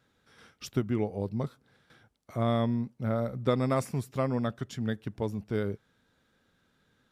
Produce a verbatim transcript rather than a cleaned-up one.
što je bilo odmah. Um, da na naslovnu stranu nakačim neke poznate